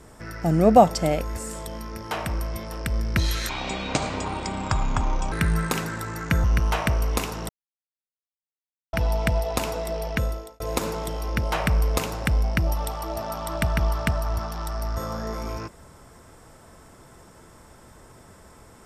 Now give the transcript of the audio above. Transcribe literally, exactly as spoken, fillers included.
on robotics.